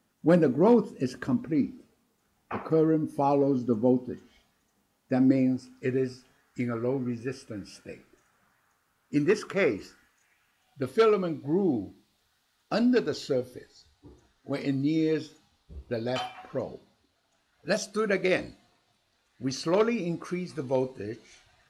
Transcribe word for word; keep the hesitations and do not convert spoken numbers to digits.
When the growth is complete, the current follows the voltage. That means it is in a low resistance state. In this case, the filament grew under the surface when it nears the left probe. Let's do it again. We slowly increase the voltage